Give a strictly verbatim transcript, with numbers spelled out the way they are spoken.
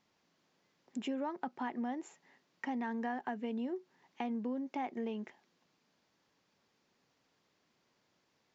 Jurong Apartments Kenanga Avenue and Boon Tat LINK